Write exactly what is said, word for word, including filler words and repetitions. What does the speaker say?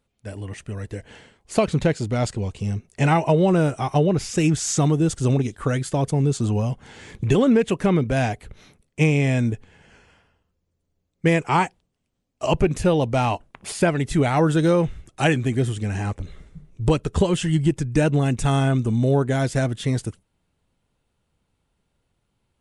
that little spiel right there. Let's talk some Texas basketball, Cam. And I, I want to I want to save some of this because I want to get Craig's thoughts on this as well. Dillon Mitchell coming back, and man, I up until about seventy-two hours ago, I didn't think this was going to happen. But the closer you get to deadline time, the more guys have a chance to